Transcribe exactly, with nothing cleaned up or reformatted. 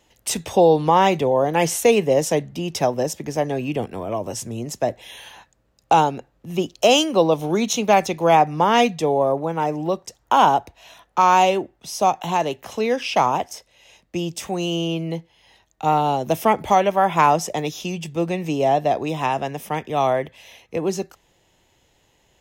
to pull my door. And I say this, I detail this because I know you don't know what all this means, but um, the angle of reaching back to grab my door, when I looked up, I saw had a clear shot between uh, the front part of our house and a huge bougainvillea that we have in the front yard. It was a